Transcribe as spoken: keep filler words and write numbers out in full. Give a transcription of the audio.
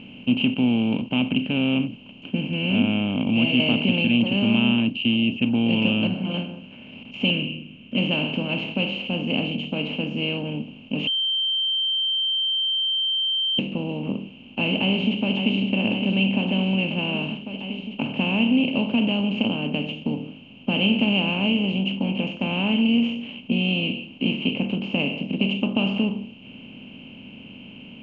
Então, tipo, páprica, uhum. uh, um monte é, de páprica diferente, tomate, cebola. Uhum. Sim, exato. Acho que pode fazer, a gente pode fazer um, um tipo, aí, aí a gente pode pedir pra também cada um levar a carne, ou cada um, sei lá, dá tipo quarenta reais, a gente compra as carnes e, e fica tudo certo. Porque, tipo, eu posso